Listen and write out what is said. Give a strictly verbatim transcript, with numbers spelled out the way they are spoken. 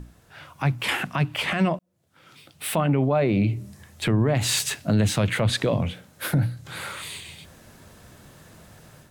I, ca- I cannot find a way to rest unless I trust God.